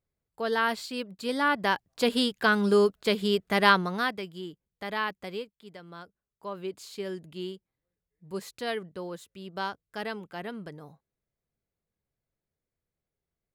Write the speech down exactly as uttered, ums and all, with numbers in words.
ꯀꯣꯂꯥꯁꯤꯕ ꯖꯤꯂꯥꯗ ꯆꯍꯤ ꯀꯥꯡꯂꯨꯞ ꯆꯍꯤ ꯇꯔꯥꯃꯉꯥꯗꯒꯤ ꯇꯔꯥꯇꯔꯦꯠꯀꯤꯗꯃꯛ ꯀꯣꯚꯤꯠꯁꯤꯜꯗꯒꯤ ꯕꯨꯁꯇꯔ ꯗꯣꯖ ꯄꯤꯕ ꯀꯔꯝ ꯀꯔꯝꯕꯅꯣ?